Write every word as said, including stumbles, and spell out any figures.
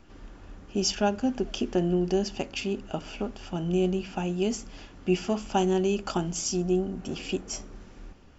he struggled to keep the noodles factory afloat for nearly five years before finally conceding defeat